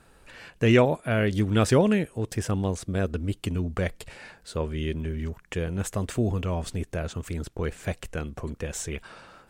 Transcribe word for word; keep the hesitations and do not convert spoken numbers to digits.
Där jag är Jonas Jani och tillsammans med Micke Nobäck så har vi nu gjort nästan tvåhundra avsnitt där som finns på effekten punkt se.